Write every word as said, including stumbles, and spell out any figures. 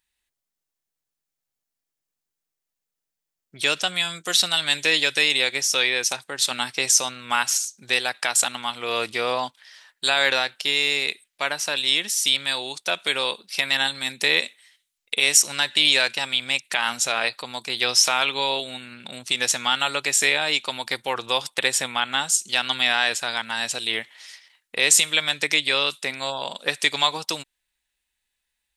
Yo también personalmente, yo te diría que soy de esas personas que son más de la casa nomás. Luego yo, la verdad que para salir sí me gusta, pero generalmente es una actividad que a mí me cansa. Es como que yo salgo un, un fin de semana o lo que sea y como que por dos, tres semanas ya no me da esa ganas de salir. Es simplemente que yo tengo, estoy como acostumbrado.